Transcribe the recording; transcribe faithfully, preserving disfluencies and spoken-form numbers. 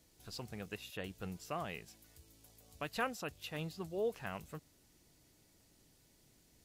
for something of this shape and size. By chance I changed the wall count from